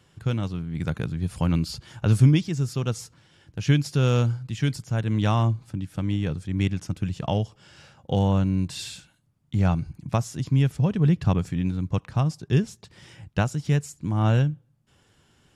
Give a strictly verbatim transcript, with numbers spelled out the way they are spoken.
können. Also wie gesagt, also wir freuen uns. Also für mich ist es so, dass das schönste, die schönste Zeit im Jahr für die Familie, also für die Mädels natürlich auch. Und ja, was ich mir für heute überlegt habe für diesen Podcast ist, dass ich jetzt mal